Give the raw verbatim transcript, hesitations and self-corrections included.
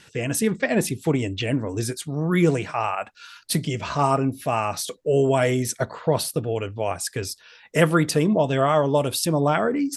fantasy and fantasy footy in general is it's really hard to give hard and fast, always across the board advice, because every team, while there are a lot of similarities,